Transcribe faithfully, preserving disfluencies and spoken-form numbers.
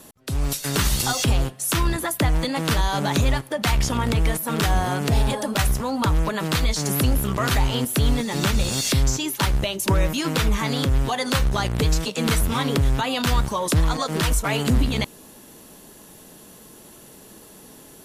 Okay, soon as I stepped in the club, I hit up the back, show my niggas some love. Hit the restroom up when I'm finished to sing some bird I ain't seen in a minute. She's like, Banks, where have you been, honey? What it look like, bitch, getting this money? Buying more clothes, I look nice, right? You be in